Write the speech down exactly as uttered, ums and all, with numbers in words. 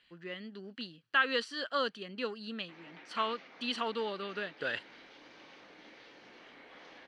元卢比，大约是 二点六一美元，超低超多的，对不对？对。